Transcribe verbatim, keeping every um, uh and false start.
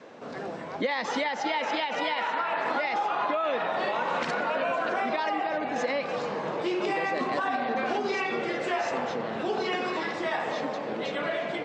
Yes, yes, yes, yes, yes. Yes, good. You gotta be better with this egg. He does that every year.